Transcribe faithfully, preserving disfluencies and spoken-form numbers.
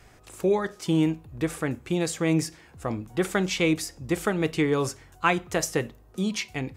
fourteen different penis rings from different shapes, different materials. I tested each and